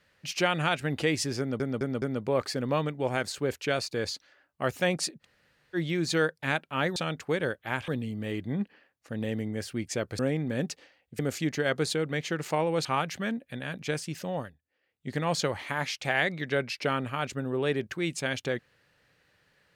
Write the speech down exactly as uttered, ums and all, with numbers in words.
John Hodgman cases in the, in the, in the, in the books. In a moment, we'll have swift justice. Our thanks to user at Iris on Twitter, at Irony Maiden, for naming this week's episode Arraignment. If you have a future episode, make sure to follow us, Hodgman, and at Jesse Thorne. You can also hashtag your Judge John Hodgman-related tweets, hashtag